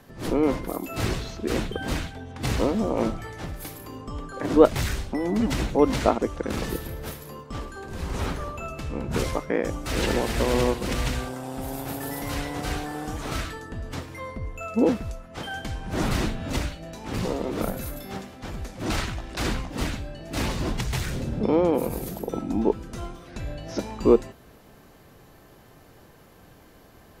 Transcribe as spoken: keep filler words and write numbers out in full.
Hmm, mampus dia. Hmm. Eh, dua. Hmm, oh ditarik ternyata. Hmm, dia pakai motor. Hmm. Nah. Hmm, combo sekut.